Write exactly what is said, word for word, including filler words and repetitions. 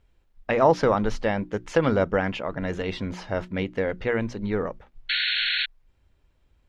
I also understand that similar branch organizations have made their appearance in Europe.